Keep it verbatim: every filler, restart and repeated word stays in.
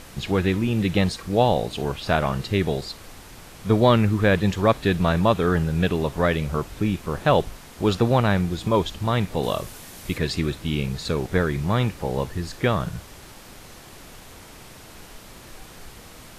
is where they leaned against walls or sat on tables. The one who had interrupted my mother in the middle of writing her plea for help was the one I was most mindful of, because he was being so very mindful of his gun.